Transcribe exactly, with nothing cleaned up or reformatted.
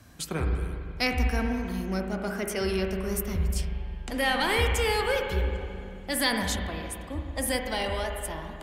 Странно. Это коммуна, и мой папа хотел ее такой оставить. Давайте выпьем за нашу поездку, за твоего отца.